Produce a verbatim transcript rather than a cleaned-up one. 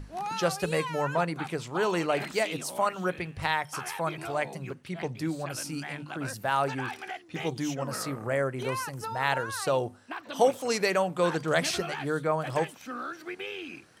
just to make more money, because really, like, yeah, it's fun ripping packs, it's fun collecting, but people do want to see increased value. People do want to see rarity. Those things matter. So hopefully they don't go the direction that you're going. Hope